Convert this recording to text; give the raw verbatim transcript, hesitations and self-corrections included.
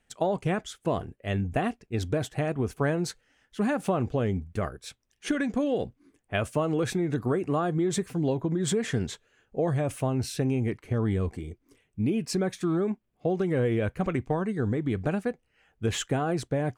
It's all caps fun, and that is best had with friends. So have fun playing darts, shooting pool, have fun listening to great live music from local musicians, or have fun singing at karaoke. Need some extra room, holding a, a company party or maybe a benefit? The Sky's Back